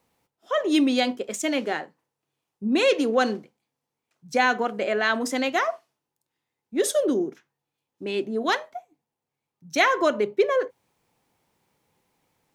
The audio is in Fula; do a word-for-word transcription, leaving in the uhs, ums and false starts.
hol yimiyanke e Sénégal meeɗi wonde jaagorde e laamu Sénégal? Youssou Ndour meeɗi wonde jaagorde pinal